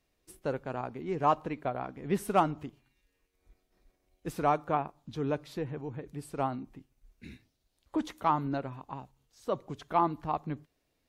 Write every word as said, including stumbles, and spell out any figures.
स्तर का राग है, ये रात्रि का राग है, विश्रांति। इस राग का जो लक्ष्य है वो है विश्रांति। कुछ काम न रहा, आप सब कुछ काम था, आपने